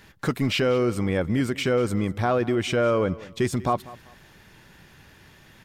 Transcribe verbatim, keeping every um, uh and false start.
cooking shows, and we have music shows, and me and Pally do a show, and Jason Pops.